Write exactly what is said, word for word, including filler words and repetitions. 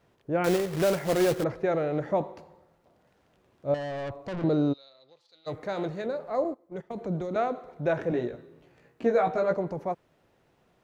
يعني لنا حرية الاختيار ان نحط طقم غرفة النوم كامل هنا او نحط الدولاب داخلية. كذا اعطيناكم تفاصيل